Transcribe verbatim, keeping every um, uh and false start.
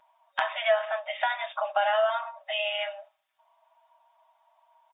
hace ya bastantes años comparaban eh,